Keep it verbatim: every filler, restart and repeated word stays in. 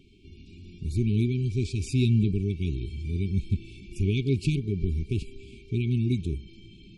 Así nos íbamos deshaciendo por la calle. Era, se veía que el charco, pues, era Manolito.